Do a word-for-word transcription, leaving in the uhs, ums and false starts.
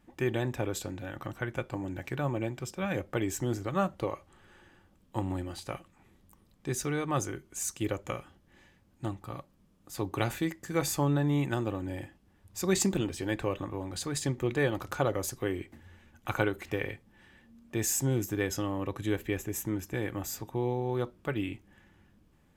でレンタルしたんじゃないのかな、借りたと思うんだけど、まあ、レントしたらやっぱりスムーズだなとは思いました。でそれはまず好きだった。なんかそうグラフィックがそんなになんだろうね、すごいシンプルなんですよね。トアラの部分がすごいシンプルで、なんかカラーがすごい明るくて、でスムーズで、その ろくじゅうエフピーエス でスムーズで、まあ、そこをやっぱり